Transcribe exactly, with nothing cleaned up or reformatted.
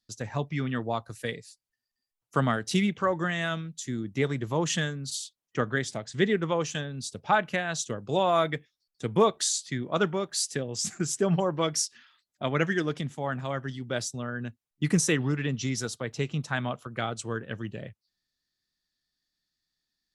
to help you in your walk of faith. From our T V program to daily devotions, to our Grace Talks video devotions, to podcasts, to our blog, to books, to other books, till still more books, uh, whatever you're looking for and however you best learn, you can stay rooted in Jesus by taking time out for God's word every day.